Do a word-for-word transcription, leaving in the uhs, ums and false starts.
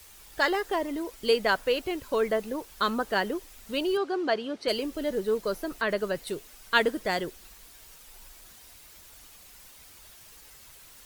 కళాకారులు లేదా పేటెంట్ హోల్డర్లు అమ్మకాలు, వినియోగం మరియు చెల్లింపుల రుజువు కోసం అడగవచ్చు, అడుగుతారు.